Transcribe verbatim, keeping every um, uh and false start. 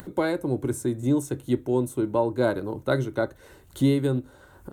Поэтому присоединился к японцу и болгарину, так же как Кевин